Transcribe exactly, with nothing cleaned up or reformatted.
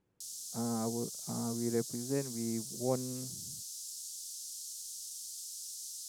Uh, our, uh, we represent. We won